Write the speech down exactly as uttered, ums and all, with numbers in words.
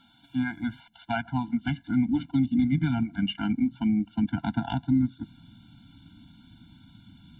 Der ist zweitausendsechzehn ursprünglich in den Niederlanden entstanden, von, von Theater Artemis.